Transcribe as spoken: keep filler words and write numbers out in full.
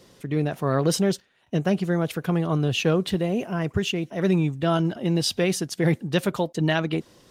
for doing that for our listeners. And thank you very much for coming on the show today. I appreciate everything you've done in this space. It's very difficult to navigate